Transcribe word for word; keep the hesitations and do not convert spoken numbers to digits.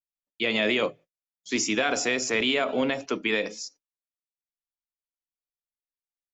Y añadió: "Suicidarse sería una estupidez.